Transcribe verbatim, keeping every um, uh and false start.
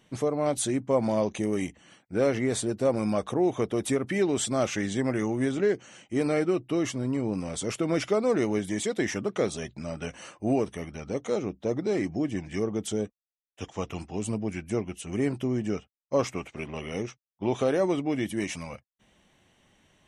информации помалкивай. Даже если там и мокруха, то терпилу с нашей земли увезли и найдут точно не у нас. А что мочканули его здесь, это еще доказать надо. Вот когда докажут, тогда и будем дергаться. Так потом поздно будет дергаться, время-то уйдет. А что ты предлагаешь? Глухаря возбудить вечного?